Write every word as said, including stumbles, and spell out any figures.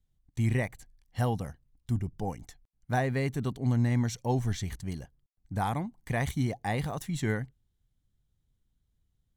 Direct, helder, to the point. Wij weten dat ondernemers overzicht willen. Daarom krijg je je eigen adviseur